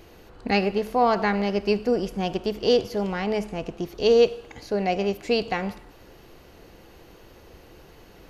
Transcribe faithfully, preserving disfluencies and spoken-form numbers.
Negative four times negative two is negative eight, so minus negative eight. So negative three times